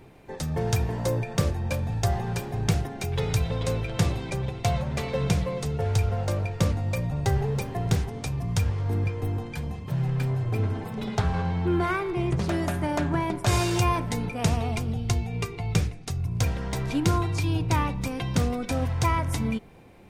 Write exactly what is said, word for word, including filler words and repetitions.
気持ちだけ届かずに